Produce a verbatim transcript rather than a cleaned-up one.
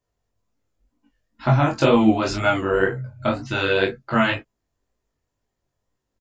Hahato was a member of the grind.